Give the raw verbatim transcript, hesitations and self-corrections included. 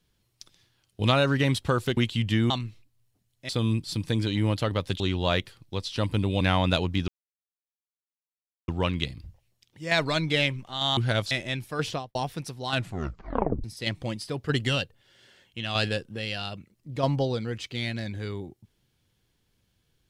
Well, not every game's perfect. Week you do um, some some things that you want to talk about that you like. Let's jump into one now, and that would be the, the run game. Yeah, run game. Um, you have and, and first off, offensive line from a standpoint still pretty good. You know that they uh, Gumbel and Rich Gannon, who